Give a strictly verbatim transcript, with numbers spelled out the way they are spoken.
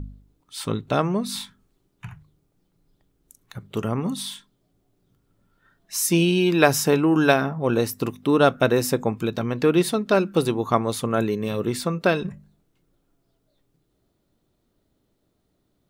soltamos, capturamos. Si la célula o la estructura parece completamente horizontal, pues dibujamos una línea horizontal.